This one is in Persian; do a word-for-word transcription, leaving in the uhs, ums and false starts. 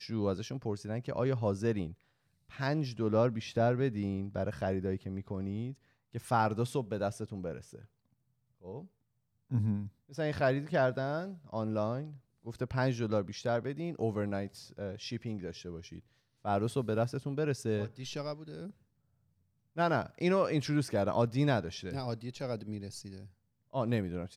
شروع ازشون پرسیدن که آیا حاضرین پنج دلار بیشتر بدین برای خریدایی که میکنید که فردا صبح به دستتون برسه. خب مثلا این خرید کردن آنلاین، گفته پنج دلار بیشتر بدین اوورنایت شیپینگ داشته باشید، فردا صبح به دستتون برسه. عادیش چقدر بوده؟ نه نه اینو اینترودوس کردن، عادی نداشته. نه عادی چقدر میرسیده؟ آه نمیدونم،